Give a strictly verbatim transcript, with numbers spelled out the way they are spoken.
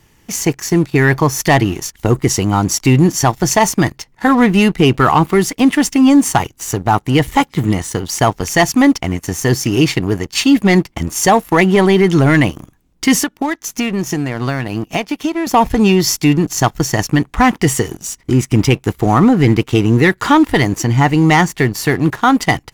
Six empirical studies focusing on student self-assessment. Her review paper offers interesting insights about the effectiveness of self-assessment and its association with achievement and self-regulated learning. To support students in their learning, educators often use student self-assessment practices. These can take the form of indicating their confidence in having mastered certain content,